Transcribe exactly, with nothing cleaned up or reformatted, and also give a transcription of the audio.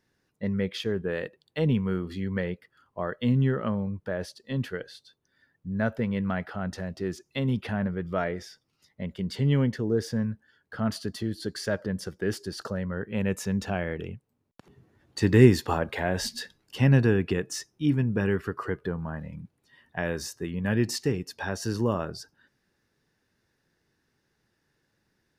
and make sure that any moves you make are in your own best interest. Nothing in my content is any kind of advice, and continuing to listen constitutes acceptance of this disclaimer in its entirety. Today's podcast, Canada gets even better for crypto mining as the United States passes laws